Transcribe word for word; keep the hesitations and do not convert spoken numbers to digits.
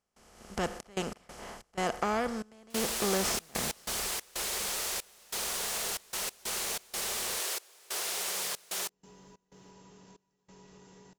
but think that our many listeners